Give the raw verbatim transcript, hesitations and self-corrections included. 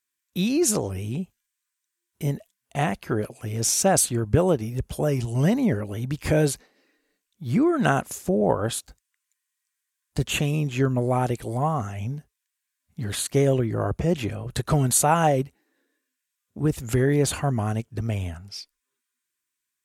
easily and accurately assess your ability to play linearly because you are not forced to change your melodic line, your scale or your arpeggio, to coincide with various harmonic demands.